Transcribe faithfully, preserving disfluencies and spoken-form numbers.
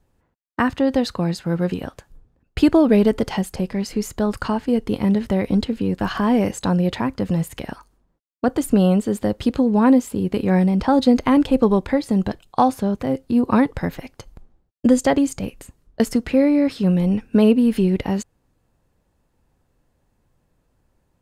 After their scores were revealed, people rated the test takers who spilled coffee at the end of their interview the highest on the attractiveness scale. What this means is that people want to see that you're an intelligent and capable person, but also that you aren't perfect. The study states, a superior human may be viewed as